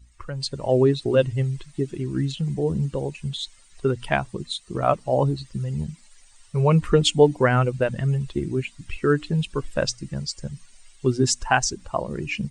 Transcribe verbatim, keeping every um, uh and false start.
Prince had always led him to give a reasonable indulgence to the Catholics throughout all his dominion, and one principal ground of that enmity which the Puritans professed against him was this tacit toleration